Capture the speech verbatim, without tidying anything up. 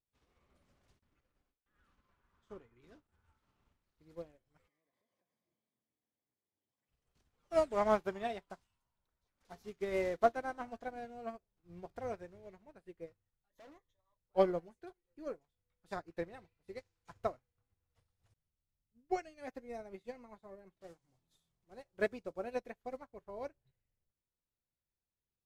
¿Sobrevivido? ¿Qué tipo de imagen era esta? Bueno, pues vamos a terminar y ya está. Así que falta nada más mostrarme de nuevo los, mostraros de nuevo los mods, así que os los muestro y volvemos. O sea, y terminamos. Así que hasta ahora. Bueno, y una vez terminada la misión, vamos a volver a mostrar los mods, ¿vale? Repito, ponerle tres formas, por favor.